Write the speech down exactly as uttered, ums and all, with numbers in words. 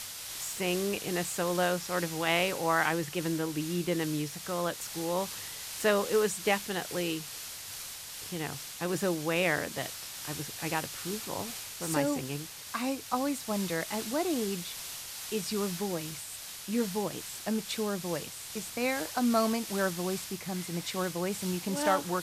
sing in a solo sort of way, or I was given the lead in a musical at school. So it was definitely, you know, I was aware that I was I got approval for so my singing. I always wonder, at what age is your voice, your voice, a mature voice? Is there a moment where a voice becomes a mature voice and you can well, start working